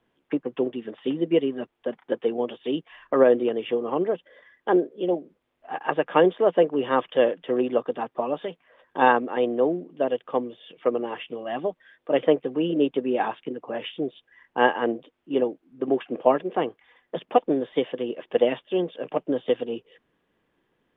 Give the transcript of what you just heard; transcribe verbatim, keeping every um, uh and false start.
people don't even see the beauty that, that, that they want to see around the Inishowen one hundred. And, you know, as a council, I think we have to, to relook at that policy. Um, I know that it comes from a national level, but I think that we need to be asking the questions. Uh, and, you know, the most important thing is putting the safety of pedestrians and putting the safety